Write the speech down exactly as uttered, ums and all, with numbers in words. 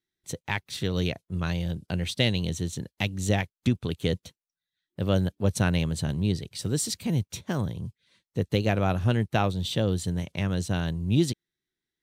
It's actually, my understanding is it's an exact duplicate of what's on Amazon Music. So this is kind of telling that they got about one hundred thousand shows in the Amazon Music.